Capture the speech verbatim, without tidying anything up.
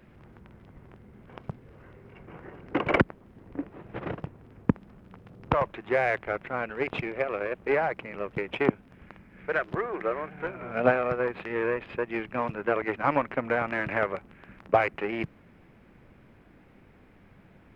Talk to Jack. I'm trying to reach you. Hell, the F B I can't locate you. But I ruled. I don't think. Uh, well, they, they said you was going to the delegation. I'm going to come down there and have a bite to eat.